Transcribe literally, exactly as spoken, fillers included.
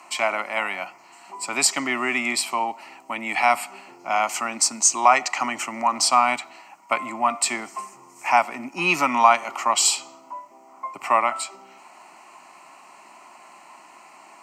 shadow area. So this can be really useful when you have, uh, for instance, light coming from one side, but you want to have an even light across the product.